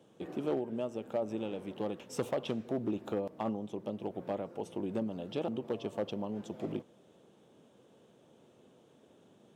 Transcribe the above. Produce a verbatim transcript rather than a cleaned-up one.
Urmează ca zilele viitoare să facem public anunțul pentru ocuparea postului de manager. După ce facem anunțul public,